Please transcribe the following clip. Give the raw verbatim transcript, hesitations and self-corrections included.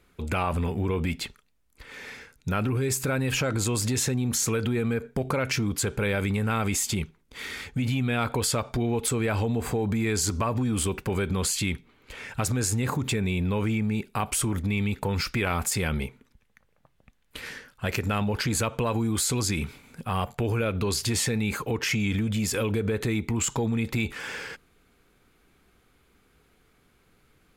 dávno urobiť. Na druhej strane však so zdesením sledujeme pokračujúce prejavy nenávisti. Vidíme, ako sa pôvodcovia homofóbie zbavujú zodpovednosti a sme znechutení novými absurdnými konšpiráciami. Aj keď nám oči zaplavujú slzy a pohľad do zdesených očí ľudí z el gé bé té í plus komunity